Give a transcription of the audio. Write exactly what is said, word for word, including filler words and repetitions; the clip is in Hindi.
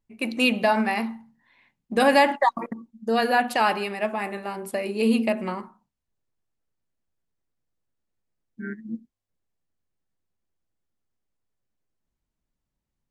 कितनी डम है। दो हजार चार। दो हजार चार ये मेरा फाइनल आंसर है, यही करना। हम्म।